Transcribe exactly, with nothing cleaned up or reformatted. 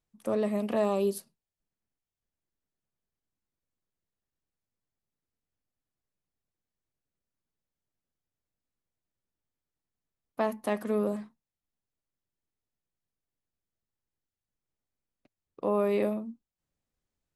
Todo les enredadizo. Pasta cruda. Obvio.